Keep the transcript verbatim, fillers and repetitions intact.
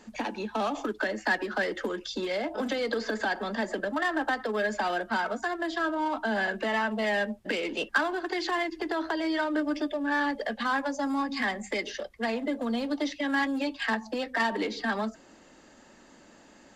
کبیها، فرودگاه سبیهای ترکیه. اونجا یه دو سه ساعت منتظر بمونم و بعد دوباره سوار پروازم بشم و برم به برلین. اما به خاطر شرایطی که داخل ایران به وجود اومد، پرواز ما کنسل شد و این به گونه‌ای بودش که من یک هفته قبلش تماس